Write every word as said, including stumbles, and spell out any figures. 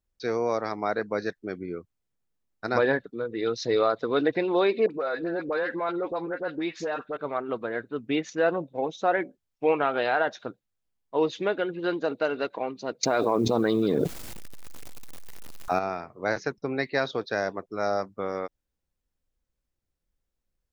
से हो और हमारे बजट में भी हो, है ना। बजट में भी हो, सही बात है वो, लेकिन वो है कि ब- जैसे बजट मान लो कमरे का बीस हजार रुपये का मान लो बजट, तो बीस हजार में बहुत सारे फोन आ गए यार आजकल। और उसमें कंफ्यूजन चलता रहता है कौन सा अच्छा है कौन सा नहीं है। हाँ, वैसे तुमने क्या सोचा है, मतलब